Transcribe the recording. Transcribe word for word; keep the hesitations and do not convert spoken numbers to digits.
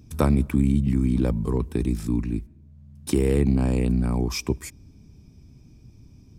φτάνει του ήλιου η λαμπρότερη δούλη και ένα-ένα ως το πιο